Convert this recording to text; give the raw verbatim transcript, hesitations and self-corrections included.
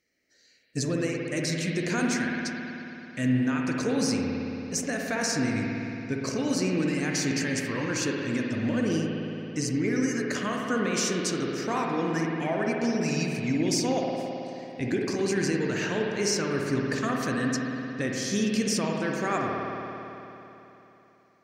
is when they execute the contract and not the closing. Isn't that fascinating? The closing, when they actually transfer ownership and get the money, is merely the confirmation to the problem they already believe you will solve. A good closer is able to help a seller feel confident that he can solve their problem.